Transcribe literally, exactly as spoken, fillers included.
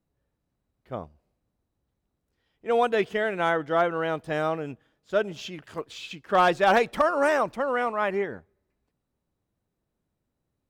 come. You know, one day Karen and I were driving around town, and suddenly she she cries out, "Hey, turn around, turn around right here."